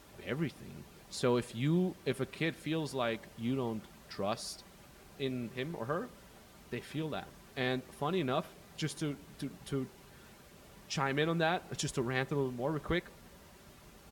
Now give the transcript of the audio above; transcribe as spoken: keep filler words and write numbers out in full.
everything. So if you, if a kid feels like you don't trust in him or her, they feel that. And funny enough, just to, to, to chime in on that, just to rant a little more real quick,